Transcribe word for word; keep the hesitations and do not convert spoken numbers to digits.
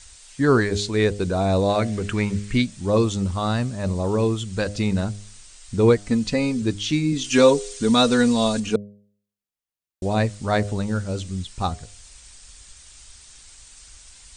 furiously at the dialogue between Pete Rosenheim and La Rose Bettina, though it contained the cheese joke, the mother-in-law joke, wife rifling her husband's pocket.